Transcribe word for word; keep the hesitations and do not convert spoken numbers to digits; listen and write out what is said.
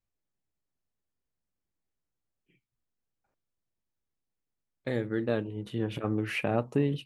É verdade, a gente achava meio chato e